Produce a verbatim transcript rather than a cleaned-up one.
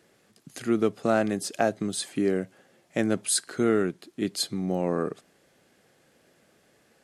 through the planet's atmosphere and obscured its morph.